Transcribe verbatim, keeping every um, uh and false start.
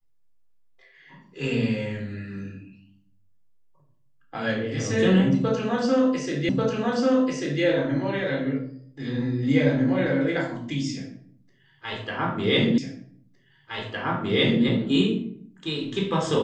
Em, a ver, ese Opciones. veinticuatro de marzo es el día, veinticuatro de marzo es el día de la memoria, la liber- del día de la memoria, la verdad y la justicia. Ahí está, bien, bien. Ahí está, bien, bien. ¿Y qué, qué pasó?